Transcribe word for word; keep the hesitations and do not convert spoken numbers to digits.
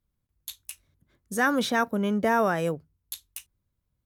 Za mu sha kunun dawa yau.